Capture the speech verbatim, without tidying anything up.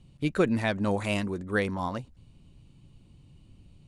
He couldn't have no hand with Grey Molly.